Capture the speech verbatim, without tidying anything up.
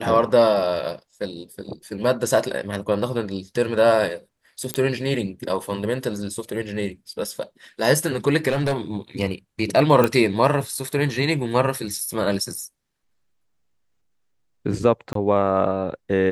الحوار ده في ال- في ال- في الماده ساعه ال- ما احنا كنا بناخد الترم ده سوفت وير انجينيرنج او فاندمنتالز للسوفت وير انجينيرنج. بس فلاحظت ان كل الكلام ده م- يعني بيتقال مرتين، مره في السوفت وير انجينيرنج ومره في السيستم اناليسيس. بالظبط. هو